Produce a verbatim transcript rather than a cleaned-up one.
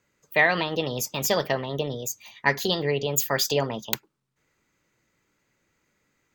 Ferromanganese and silicomanganese are key ingredients for steel making.